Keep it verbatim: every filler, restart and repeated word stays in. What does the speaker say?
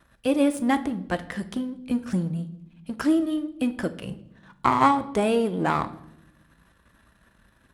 It is nothing but cooking and cleaning, and cleaning and cooking, all day long.